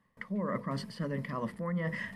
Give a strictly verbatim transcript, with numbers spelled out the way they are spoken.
tour across Southern California